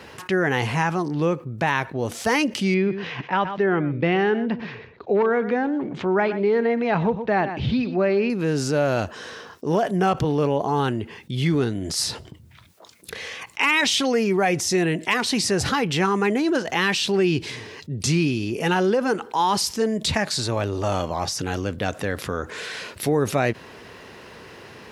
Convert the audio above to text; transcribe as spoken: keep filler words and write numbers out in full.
and I haven't looked back. Well, thank you out there in Bend, Oregon, for writing in, Amy. I hope that heat wave is uh, letting up a little on Ewans. Ashley writes in, and Ashley says, "Hi, John. My name is Ashley D, and I live in Austin, Texas." Oh, I love Austin. I lived out there for four or five